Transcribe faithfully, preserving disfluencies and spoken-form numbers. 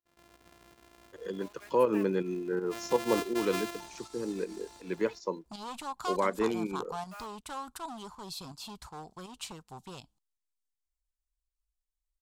الانتقال من ال الصدمة الأولى اللي أنت بتشوف فيها ال ال اللي بيحصل، 比如州高等法院 وبعدين 法官对州众议会选区图维持不变。